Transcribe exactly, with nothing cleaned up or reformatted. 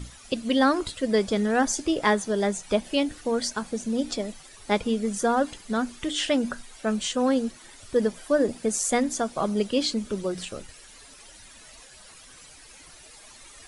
It belonged to the generosity as well as defiant force of his nature that he resolved not to shrink from showing to the full his sense of obligation to Bulstrode.